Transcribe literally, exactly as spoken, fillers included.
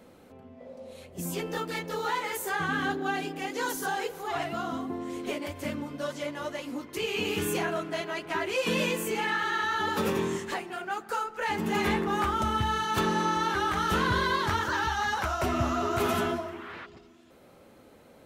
Y siento que tú eres agua y que yo soy fuego, en este mundo lleno de injusticia, donde no hay caricia, ay, no nos comprendemos.